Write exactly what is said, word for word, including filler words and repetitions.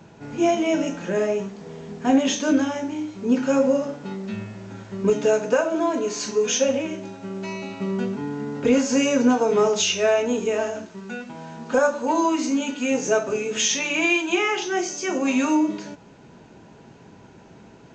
Я левый край, а между нами никого. Мы так давно не слушали призывного молчания, как узники, забывшие нежность и уют.